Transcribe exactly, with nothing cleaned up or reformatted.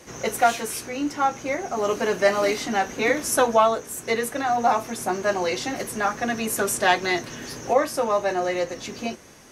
It's got the screen top here, a little bit of ventilation up here, so while it's, it is going to allow for some ventilation, it's not going to be so stagnant or so well ventilated that you can't